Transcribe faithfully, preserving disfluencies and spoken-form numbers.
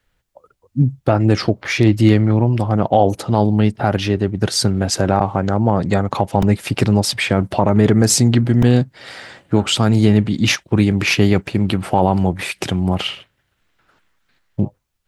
Ben de çok bir şey diyemiyorum da hani altın almayı tercih edebilirsin mesela hani ama yani kafandaki fikir nasıl bir şey? Yani para erimesin gibi mi? Yoksa hani yeni bir iş kurayım bir şey yapayım gibi falan mı bir fikrim var?